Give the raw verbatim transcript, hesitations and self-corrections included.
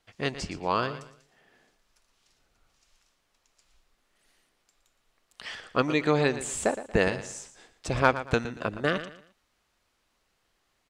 and T Y. I'm going to go ahead and set this to have them a match